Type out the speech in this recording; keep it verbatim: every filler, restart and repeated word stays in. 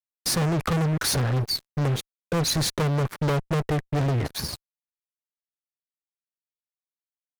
Some economic science must a system of dogmatic beliefs.